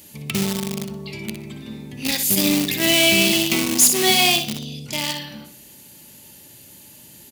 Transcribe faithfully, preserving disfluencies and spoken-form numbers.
Nothing brings me down.